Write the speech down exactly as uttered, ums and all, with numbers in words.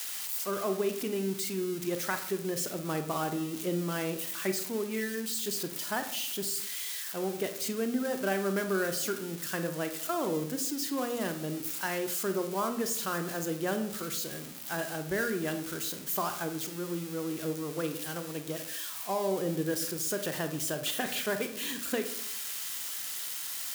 or awakening to the attractiveness of my body in my high school years, just a touch, just, I won't get too into it, but I remember a certain kind of like, oh, this is who I am. And I, for the longest time as a young person, a, a very young person, thought I was really, really overweight. I don't want to get all into this because it's such a heavy subject, right? Like,